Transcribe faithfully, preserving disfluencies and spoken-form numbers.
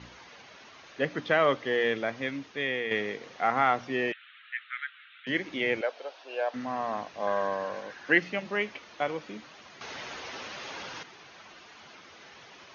Ya he escuchado que la gente, ajá, sí, y el otro se llama uh, Prison Break, algo así.